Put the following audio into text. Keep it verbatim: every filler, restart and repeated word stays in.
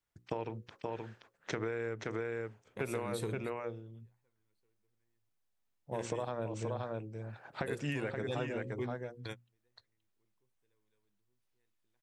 طرب طرب. كباب كباب. إيه اللي أحسن من هو اللي المشاوي هو ال- هو صراحة أنا الدهنية؟ صراحة أنا اللي حاجة تقيلة كده، حاجة تقيلة كده، حاجة.